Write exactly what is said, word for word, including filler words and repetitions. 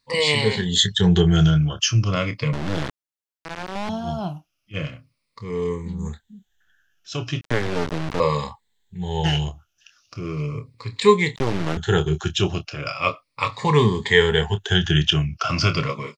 어, 십에서 네. 이십 정도면은 뭐 충분하기 때문에, 뭐, 아, 예, 그, 소피텔이라든가, 네. 뭐, 그, 그쪽이 좀 많더라고요. 그쪽 호텔. 아, 아코르 계열의 호텔들이 좀 강세더라고요.